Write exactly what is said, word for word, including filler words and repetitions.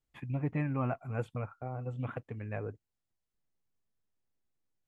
في دماغي تاني اللي هو لا، انا لازم أخ... لازم اختم اللعبه دي.